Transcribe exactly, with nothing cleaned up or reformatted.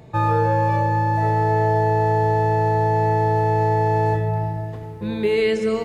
Maison